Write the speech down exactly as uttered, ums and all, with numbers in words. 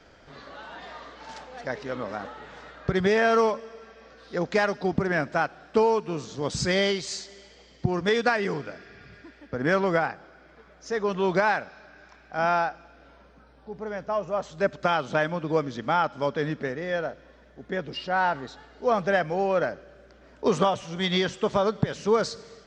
Ficar aqui ao meu lado. Primeiro, eu quero cumprimentar todos vocês por meio da Hilda, em primeiro lugar. Segundo lugar, a cumprimentar os nossos deputados, Raimundo Gomes de Mato, Valtenir Pereira, o Pedro Chaves, o André Moura, os nossos ministros. Estou falando de pessoas